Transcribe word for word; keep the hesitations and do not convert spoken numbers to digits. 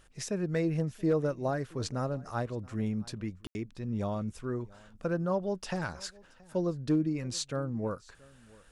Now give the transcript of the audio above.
He said it made him feel that life was not an idle dream to be gaped and yawned through, but a noble task, full of duty and stern work.